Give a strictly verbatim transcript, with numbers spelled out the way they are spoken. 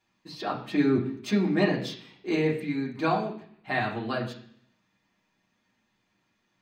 It's up to two minutes if you don't have a legislation.